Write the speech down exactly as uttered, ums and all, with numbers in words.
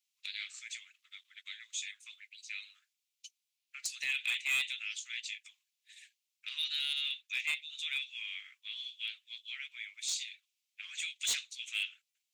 大家喝酒什么的，我就把肉食又放回冰箱了。他昨天白天就拿出来解冻，然后呢，白天工作了会儿，然后玩玩玩了会儿游戏，然后就不想做饭了。